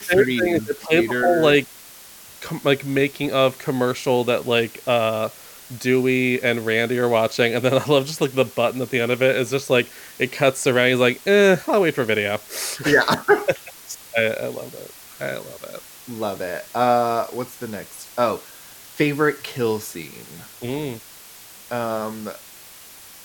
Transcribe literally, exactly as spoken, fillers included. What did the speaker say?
thing is they play the whole like com- like making of commercial that like uh Dewey and Randy are watching, and then I love just like the button at the end of it is just like it cuts to Randy. He's like, eh, I'll wait for video. Yeah. I, I love it. I love it. Love it. Uh, what's the next? Oh, favorite kill scene. Mm. Um,